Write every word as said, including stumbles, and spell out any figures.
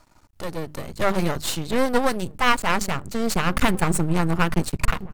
对对对，就很有趣。就是如果你大家想要想，就是想要看长什么样的话，可以去看。